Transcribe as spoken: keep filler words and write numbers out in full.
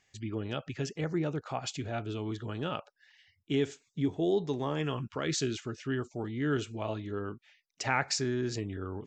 be going up because every other cost you have is always going up. If you hold the line on prices for three or four years while your taxes and your